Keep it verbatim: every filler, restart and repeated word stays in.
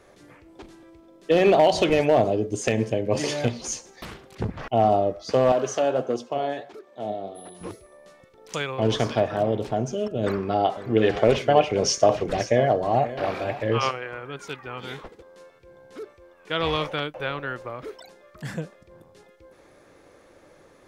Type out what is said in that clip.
In also game one, I did the same thing both yeah. games. Uh, so I decided at this point, um, I'm just gonna play hella defensive and not really approach very much. We're gonna stuff with back air a lot, a lot of back airs. Oh yeah, that's a downer. Gotta love that downer buff.